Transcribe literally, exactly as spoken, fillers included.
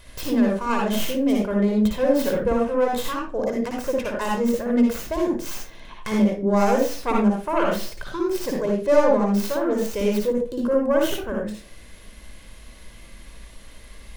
In oh five, a shoemaker named Tozer built her a chapel in Exeter at his own expense, and it was, from the first, constantly filled on service days with eager worshippers.